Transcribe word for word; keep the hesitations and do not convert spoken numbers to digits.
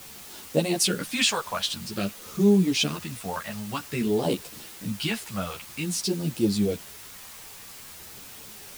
Then answer a few short questions about who you're shopping for and what they like. And gift mode instantly gives you a